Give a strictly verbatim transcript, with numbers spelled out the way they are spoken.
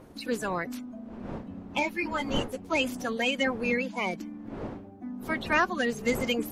Resort. Everyone needs a place to lay their weary head. For travelers visiting